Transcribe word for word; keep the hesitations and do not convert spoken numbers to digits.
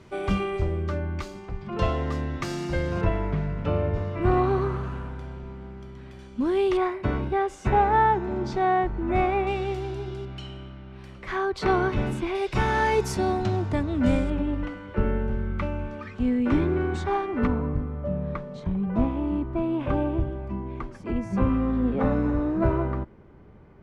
我每日也想着你，靠在這街中等你，遙遠將我隨你背起，視線引落。